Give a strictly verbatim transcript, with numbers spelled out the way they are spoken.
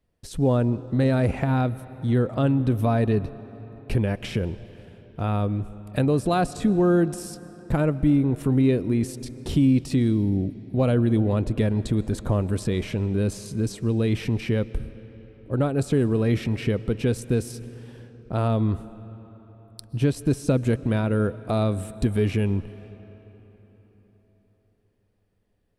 This one, may I have your undivided connection. Um, and those last two words kind of being, for me at least, key to what I really want to get into with this conversation, this this relationship, or not necessarily a relationship, but just this, um, just this subject matter of division